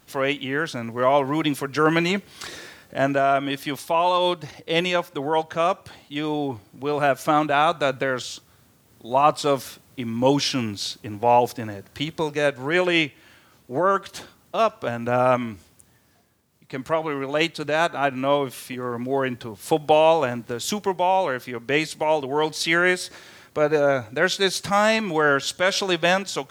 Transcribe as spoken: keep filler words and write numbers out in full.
for eight years, and we're all rooting for Germany. And um, if you followed any of the World Cup, you will have found out that there's lots of emotions involved in it. People get really worked up, and um, you can probably relate to that. I don't know if you're more into football and the Super Bowl, or if you're baseball, the World Series. But uh, there's this time where special events